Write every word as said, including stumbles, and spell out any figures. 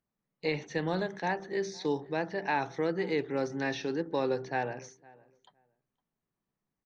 احتمال قطع صحبت افراد ابراز نشده بالاتر است